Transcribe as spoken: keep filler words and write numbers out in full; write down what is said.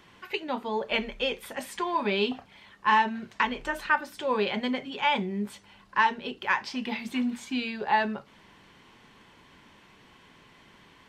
graphic novel, and it's a story, um, and it does have a story, and then at the end um, it actually goes into um,